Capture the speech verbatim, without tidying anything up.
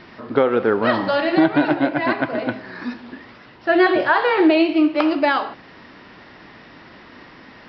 Go to their room. Yeah, go to their room, exactly. So now the other amazing thing about